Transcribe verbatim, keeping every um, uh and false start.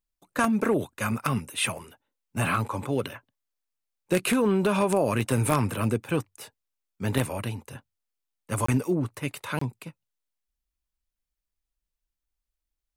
och han bråkade med Andersson när han kom på det. Det kunde ha varit en vandrande prutt, men det var det inte. Det var en otäck tanke.